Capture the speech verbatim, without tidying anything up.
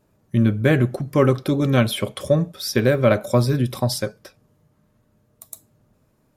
Une belle coupole octogonale sur trompe s'élève à la croisée du transept.